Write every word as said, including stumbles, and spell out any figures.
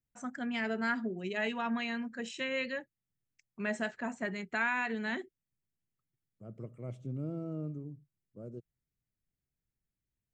uma caminhada na rua. E aí o amanhã nunca chega, começa a ficar sedentário, né? Vai procrastinando, vai